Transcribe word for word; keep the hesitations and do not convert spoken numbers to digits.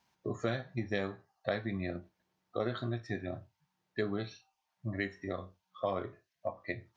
Bwffe, iddew, daufiniog, goruwch y naturiol, dywyll, enghreifftiol, choed, hopcyn